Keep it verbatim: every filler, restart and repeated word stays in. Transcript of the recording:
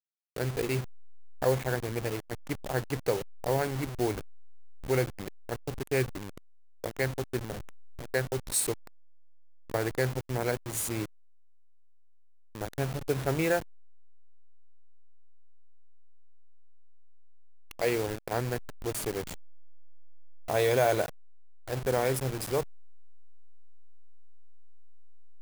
فانت ايه اول حاجه هنعملها ايه؟ هتجيب هتجيب طبق او هنجيب بوله بوله كبيره هنحط فيها الدقيق، بعد كده نحط الملح، بعد كده نحط السكر، بعد كده نحط معلقه الزيت، بعد كده نحط الخميره. ايوه انت عندك، بص يا باشا، ايوه لا لا انت لو عايزها بالظبط